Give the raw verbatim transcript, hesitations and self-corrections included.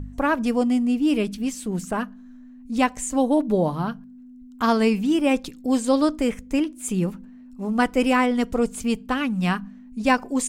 Справді вони не вірять в Ісуса як свого Бога, але вірять у золотих тельців, в матеріальне процвітання як у